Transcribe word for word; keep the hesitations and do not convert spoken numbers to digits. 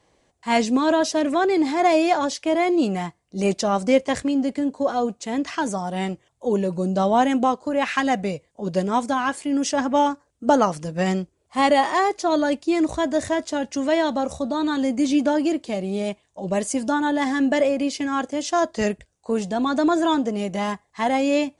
Hejmara şervanên Hereyê aşkere nîne, lê çavdêr texmîn dikin ku ew çend hezarin û li gundawarên Bakurê Helebê û di nav da Efrîn û Şehba belav dibin. Here e çalakiyên xwe dixe çarçûveya berxwedana li dijî dagirkeriyê û bersîvdana li hember êrişên artêşa Tirk ku ji dema damezrandinê de Hereyê